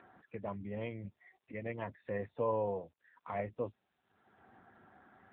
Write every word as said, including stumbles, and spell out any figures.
que también tienen acceso a estos